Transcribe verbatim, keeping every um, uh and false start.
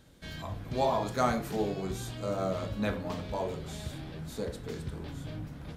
What I was going for was uh, Nevermind the Bollocks, Sex Pistols.